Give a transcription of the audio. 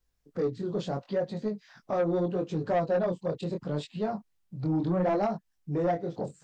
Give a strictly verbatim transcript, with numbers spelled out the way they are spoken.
pencil को sharp किया अच्छे से, और वो जो छिलका होता है ना उसको अच्छे से क्रश किया, दूध में डाला, ले जाके उसको